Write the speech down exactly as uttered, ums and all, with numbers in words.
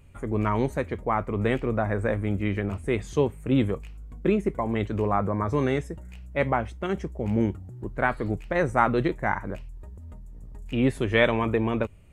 na cento e setenta e quatro dentro da reserva indígena ser sofrível, principalmente do lado amazonense, é bastante comum o tráfego pesado de carga. E isso gera uma demanda